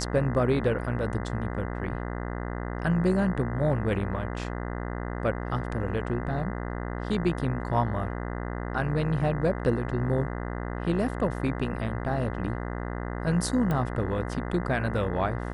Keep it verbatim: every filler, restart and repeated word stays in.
Sven buried her under the juniper tree and began to mourn very much. But after a little time, he became calmer, and when he had wept a little more, he left off weeping entirely, and soon afterwards he took another wife.